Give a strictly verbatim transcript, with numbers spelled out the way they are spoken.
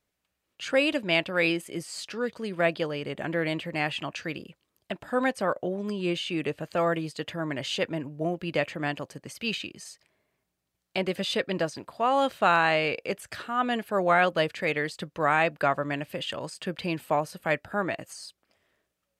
Trade of manta rays is strictly regulated under an international treaty, and permits are only issued if authorities determine a shipment won't be detrimental to the species. And if a shipment doesn't qualify, it's common for wildlife traders to bribe government officials to obtain falsified permits,